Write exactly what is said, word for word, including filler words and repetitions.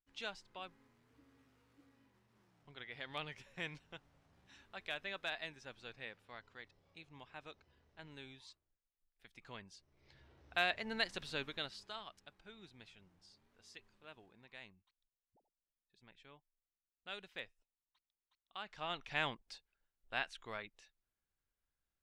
just by... I'm gonna get hit and run again. Okay, I think I better end this episode here before I create even more havoc and lose fifty coins. Uh, in the next episode, we're going to start Apu's missions, the sixth level in the game. Just make sure. No, the fifth. I can't count. That's great.